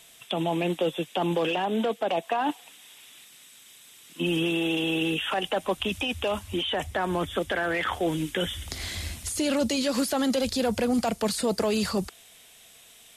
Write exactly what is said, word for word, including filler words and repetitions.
estos momentos están volando para acá y falta poquitito y ya estamos otra vez juntos. Sí, Ruth, y yo justamente le quiero preguntar por su otro hijo.